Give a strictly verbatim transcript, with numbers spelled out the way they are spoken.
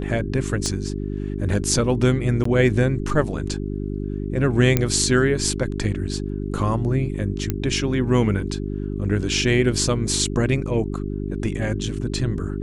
had differences, and had settled them in the way then prevalent. In a ring of serious spectators, calmly and judicially ruminant, under the shade of some spreading oak at the edge of the timber,